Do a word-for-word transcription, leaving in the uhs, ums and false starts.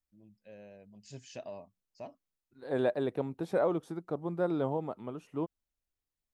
من- آه، منتشر في الشقه، اه صح. ال- اللي كان منتشر اول اكسيد الكربون ده اللي هو م- ملوش لون.